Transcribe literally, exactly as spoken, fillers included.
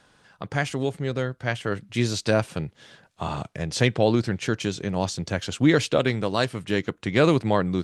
I'm Pastor Wolfmueller, pastor of Jesus Deaf and uh, and Saint Paul Lutheran Churches in Austin, Texas. We are studying the life of Jacob together with Martin Luther.